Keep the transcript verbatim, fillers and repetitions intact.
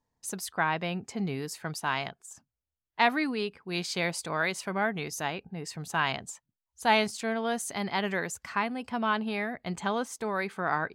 subscribing to News from Science. Every week, we share stories from our news site, News from Science. Science journalists and editors kindly come on here and tell a story for our